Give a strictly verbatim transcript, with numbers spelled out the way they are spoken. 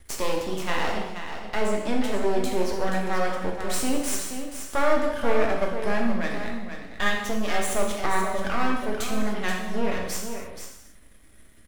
stake he had, as an interlude to his ornithological pursuits, followed the career of a gun runner, acting as such off and on for two and a half years.